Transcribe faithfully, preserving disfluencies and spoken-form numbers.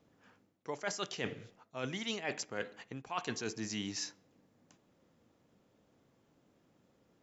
Professor Kim, a leading expert in Parkinson's disease.